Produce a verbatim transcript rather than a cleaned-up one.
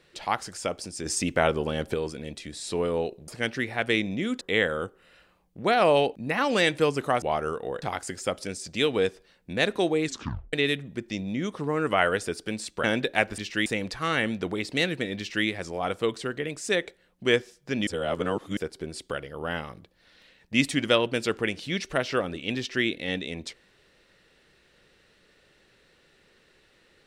Toxic substances seep out of the landfills and into soil. The country have a new air. Well, now landfills across water or toxic substance to deal with medical waste contaminated with the new coronavirus that's been spread at the industry. At the same time, the waste management industry has a lot of folks who are getting sick with the new coronavirus that's been spreading around. These two developments are putting huge pressure on the industry and in